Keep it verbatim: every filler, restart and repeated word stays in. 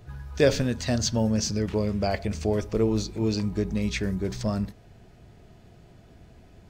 definite tense moments, and they were going back and forth, but it was it was in good nature and good fun.